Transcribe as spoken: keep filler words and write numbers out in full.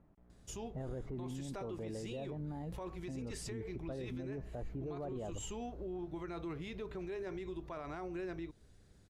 Sul, nosso estado vizinho, falo que vizinho de cerca, inclusive, né? O Mato Grosso do Sul, o governador Riedel, que é um grande amigo do Paraná, um grande amigo